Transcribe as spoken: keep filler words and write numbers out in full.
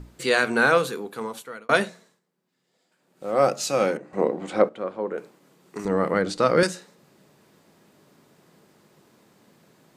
If you have nails, it will come off straight away. Alright, so what would help to hold it in the right way to start with?